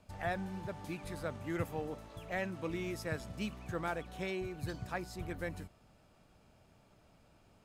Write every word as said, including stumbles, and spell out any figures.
And the beaches are beautiful, and Belize has deep, dramatic caves, enticing adventures.